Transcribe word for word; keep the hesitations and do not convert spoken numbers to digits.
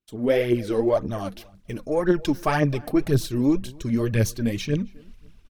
Waze or whatnot, in order to find the quickest route to your destination,